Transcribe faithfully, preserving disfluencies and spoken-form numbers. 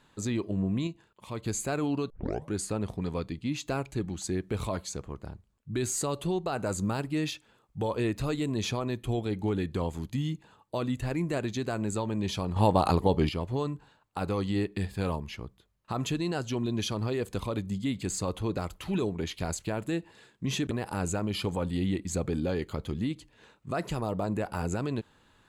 جنازه عمومی خاکستر او را قبرستان خانوادگیش در تبوسه به خاک سپردن. بساتو بعد از مرگش با اعطای نشان طوق گل داوودی، عالی‌ترین درجه در نظام نشانها و القاب ژاپن، ادای احترام شد. همچنین از جمله نشانهای افتخار دیگه‌ای که ساتو در طول عمرش کسب کرده میشه بین اعظم شوالیه ایزابلا کاتولیک و کمربند اعظم